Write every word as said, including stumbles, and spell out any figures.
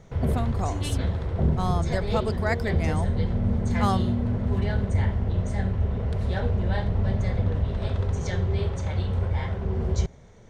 phone calls. Um, they're public record now. Um,